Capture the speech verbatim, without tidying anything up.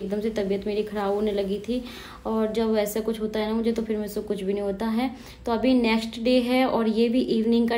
एकदम से तबीयत मेरी ख़राब होने लगी थी और जब ऐसा कुछ होता है ना मुझे तो फिर मुझसे कुछ भी नहीं होता है। तो अभी नेक्स्ट डे है और ये भी इवनिंग का